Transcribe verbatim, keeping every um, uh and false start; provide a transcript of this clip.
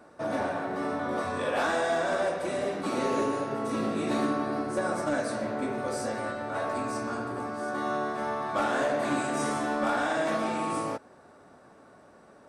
that I can give to you. Sounds nice when people are saying, my peace, my peace, my peace, my peace.